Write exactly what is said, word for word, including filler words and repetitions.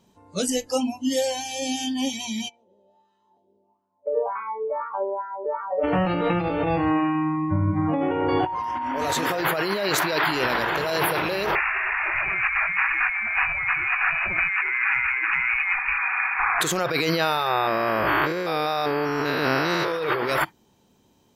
Oye, cómo viene. Hola, soy Javi Fariña y estoy aquí en la carretera de Ferler. Esto es una pequeña...